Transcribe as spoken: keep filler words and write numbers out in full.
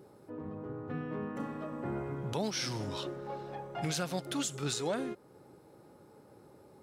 Bonjour. Nous avons tous besoin